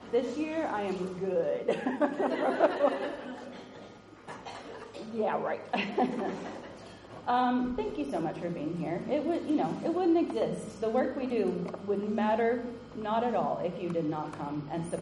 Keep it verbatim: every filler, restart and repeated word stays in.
This year, I am good. Yeah, right. um, thank you so much for being here. It would, you know, it wouldn't exist. The work we do wouldn't matter, not at all, if you did not come and support.